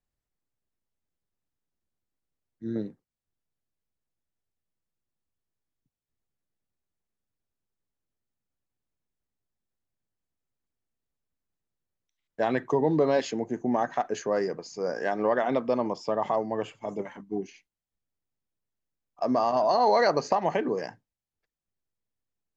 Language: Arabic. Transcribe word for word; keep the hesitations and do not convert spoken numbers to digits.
إمم. يعني الكرنب ماشي، ممكن يكون معاك حق شوية، بس يعني الورق عنب ده أنا الصراحة أول مرة أشوف حد ما بيحبوش. أما آه ورق بس طعمه حلو يعني.